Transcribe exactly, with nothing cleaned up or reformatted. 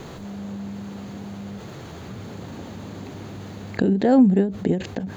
когда умрет берта